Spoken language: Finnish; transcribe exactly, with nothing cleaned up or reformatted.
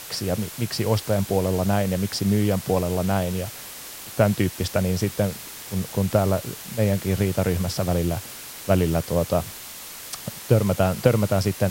ja miksi ostajan puolella näin ja miksi myyjän puolella näin ja tämän tyyppistä, niin sitten kun, kun täällä meidänkin riitaryhmässä välillä, välillä tuota, törmätään, törmätään sitten